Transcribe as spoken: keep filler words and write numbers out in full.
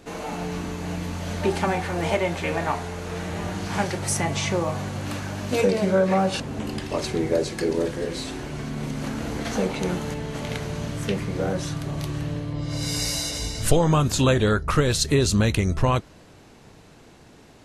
be coming from the head injury. We're not one hundred percent sure. You're Thank you very much. Lots for you guys are good workers. Thank you. Thank you guys. Four months later, Chris is making progress.